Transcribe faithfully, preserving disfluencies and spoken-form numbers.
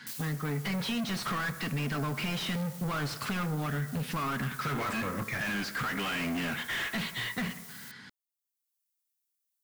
I agree. And Gene just corrected me. The location was Clearwater in Florida. Clearwater, Florida, okay. And it was Craig Lang, yeah.